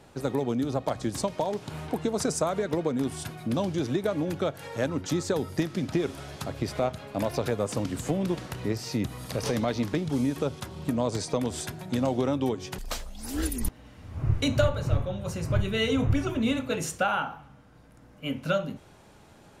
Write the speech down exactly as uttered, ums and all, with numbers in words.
Da Globo News a partir de São Paulo, porque você sabe, a Globo News não desliga nunca, é notícia o tempo inteiro. Aqui está a nossa redação de fundo, esse, essa imagem bem bonita que nós estamos inaugurando hoje. Então, pessoal, como vocês podem ver aí, o piso vinílico ele está entrando em